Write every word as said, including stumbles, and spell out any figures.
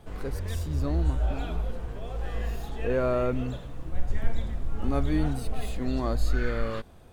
presque six ans maintenant. Et euh, on avait eu une discussion assez, euh,